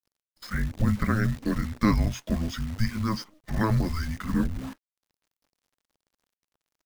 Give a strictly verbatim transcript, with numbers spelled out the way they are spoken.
se encuentran emparentados con los indígenas Rama de Nicaragua.